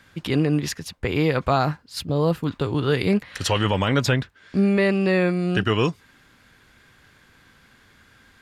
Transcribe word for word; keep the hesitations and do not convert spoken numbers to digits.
igen, inden vi skal tilbage og bare smadre fuldt derudad, ikke? Det tror vi var mange, der tænkte. Men... Øhm, det blev ved.